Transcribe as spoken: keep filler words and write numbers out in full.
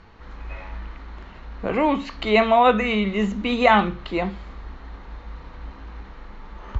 русские молодые лесбиянки